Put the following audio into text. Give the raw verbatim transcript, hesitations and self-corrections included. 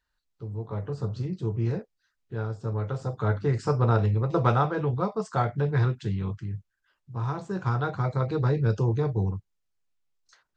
तो वो काटो, सब्जी जो भी है, प्याज टमाटर सब काट के एक साथ बना लेंगे। मतलब बना मैं लूंगा, बस काटने में हेल्प चाहिए होती है। बाहर से खाना खा खा के भाई मैं तो हो गया बोर।